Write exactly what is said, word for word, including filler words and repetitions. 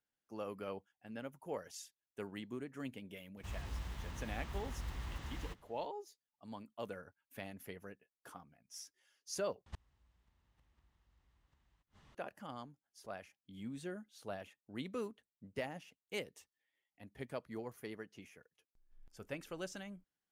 logo. And then, of course, the rebooted drinking game, which has Jensen Ackles and T J Qualls, among other fan favorite comments. So, dot com slash user slash reboot dash it and pick up your favorite t-shirt. So thanks for listening.